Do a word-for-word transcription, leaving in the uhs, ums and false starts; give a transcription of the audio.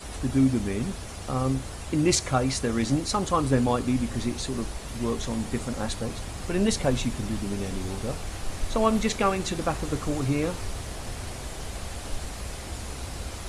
to do them in. Um, in this case there isn't. Sometimes there might be because it sort of works on different aspects, but in this case you can do them in any order. So I'm just going to the back of the chord here,